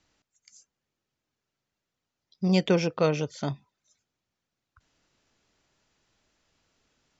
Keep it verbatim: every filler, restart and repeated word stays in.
мне тоже кажется